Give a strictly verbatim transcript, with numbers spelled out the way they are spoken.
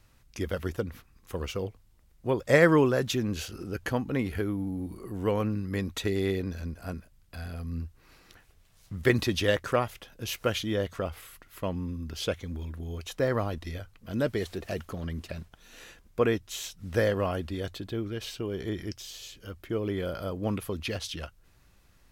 give everything for us all. Well, Aero Legends, the company who run, maintain and, and um, vintage aircraft, especially aircraft from the Second World War, it's their idea, and they're based at Headcorn in Kent. But it's their idea to do this, so it, it's a purely a, a wonderful gesture.